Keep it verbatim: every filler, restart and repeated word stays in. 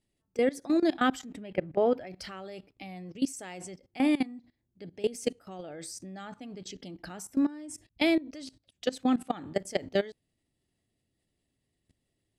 There's only option to make it bold italic and resize it, and the basic colors, nothing that you can customize, and there's just one font. That's it. There's